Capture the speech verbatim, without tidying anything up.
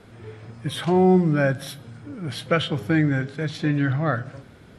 It's home that's a special thing that, that's in your heart.